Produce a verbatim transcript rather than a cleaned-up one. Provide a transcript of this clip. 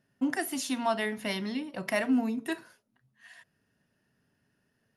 Nunca assisti Modern Family, eu quero muito.